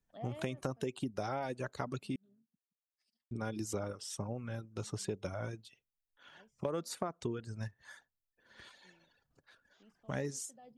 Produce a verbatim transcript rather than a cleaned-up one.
não é, tem tanta equidade, acaba que uhum. finalização, né, da sociedade. Fora outros fatores, né? Sim. Mas... Cidade